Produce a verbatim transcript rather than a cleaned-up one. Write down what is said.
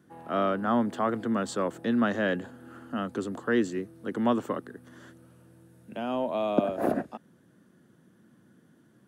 Uh, now I'm talking to myself in my head, because uh, I'm crazy, like a motherfucker. Now, uh...